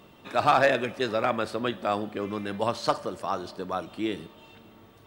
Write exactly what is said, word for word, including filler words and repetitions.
कहा है, अगरचे ज़रा मैं समझता हूँ कि उन्होंने बहुत सख्त अल्फाज इस्तेमाल किए हैं।